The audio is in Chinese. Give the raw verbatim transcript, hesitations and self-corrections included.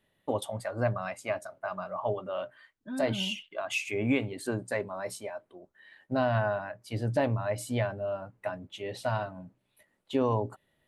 我从小是在马来西亚长大嘛，然后我的在学、嗯、啊学院也是在马来西亚读。那其实在马来西亚呢，感觉上就